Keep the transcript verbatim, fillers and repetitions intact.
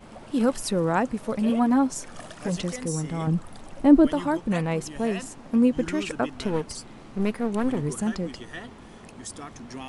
He hopes to arrive before anyone else, Francesca went on, and put the harp in a nice place, and lead Patricia up to it, and make her wonder who sent it.